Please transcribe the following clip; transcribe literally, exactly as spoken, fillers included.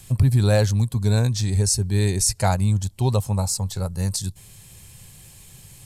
um privilégio muito grande receber esse carinho de toda a Fundação Tiradentes, de